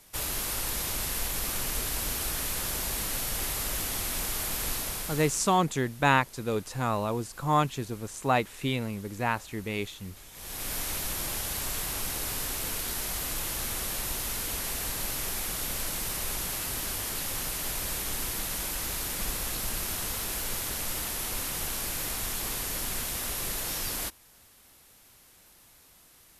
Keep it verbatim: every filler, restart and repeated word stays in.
As I sauntered back to the hotel, I was conscious of a slight feeling of exacerbation.